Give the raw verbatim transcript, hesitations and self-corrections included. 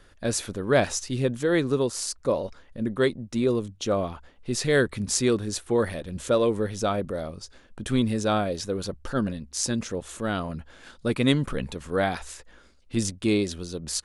As for the rest, he had very little skull and a great deal of jaw. His hair concealed his forehead and fell over his eyebrows. Between his eyes there was a permanent central frown, like an imprint of wrath. His gaze was obscure.